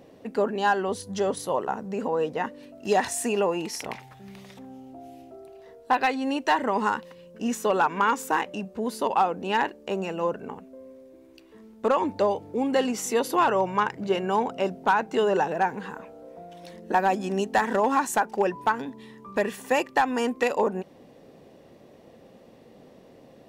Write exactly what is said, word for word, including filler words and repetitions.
que hornearlos yo sola, dijo ella, y así lo hizo. La gallinita roja hizo la masa y puso a hornear en el horno. Pronto, un delicioso aroma llenó el patio de la granja. La gallinita roja sacó el pan perfectamente horneado